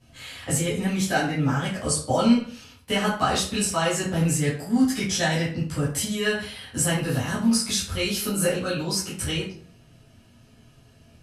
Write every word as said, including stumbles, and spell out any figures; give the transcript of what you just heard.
Also ich erinnere mich da an den Marek aus Bonn. Der hat beispielsweise beim sehr gut gekleideten Portier sein Bewerbungsgespräch von selber losgetreten.